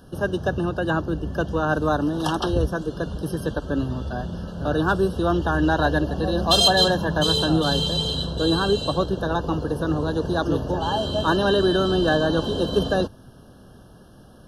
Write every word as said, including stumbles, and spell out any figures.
ऐसा दिक्कत नहीं होता जहाँ पे दिक्कत हुआ हरिद्वार में, यहाँ पे ऐसा दिक्कत किसी सेटअप पे नहीं होता है। और यहाँ भी शिवम टांडा, राजन कटेरी और बड़े बड़े सेटअप है, संजू आए थे, तो यहाँ भी बहुत ही तगड़ा कंपटीशन होगा जो कि आप लोग को आने वाले वीडियो में मिल जाएगा, जो कि इक्कीस तारीख